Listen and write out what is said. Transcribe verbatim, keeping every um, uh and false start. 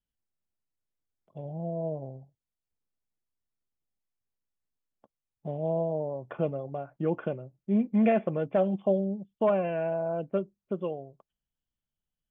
哦哦，可能吧，有可能，应应该什么姜葱蒜啊，这这种